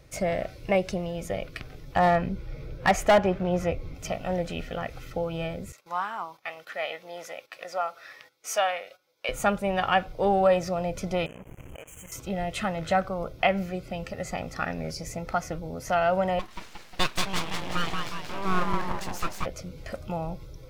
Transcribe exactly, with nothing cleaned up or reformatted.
to making music. Um, I studied music technology for like four years. Wow. And creative music as well. So it's something that I've always wanted to do. It's just, you know, trying to juggle everything at the same time is just impossible. So I want to to put more